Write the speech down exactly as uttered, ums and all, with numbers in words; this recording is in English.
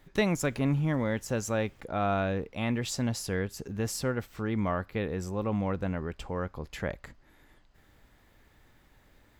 things like in here where it says like uh, Anderson asserts this sort of free market is little more than a rhetorical trick.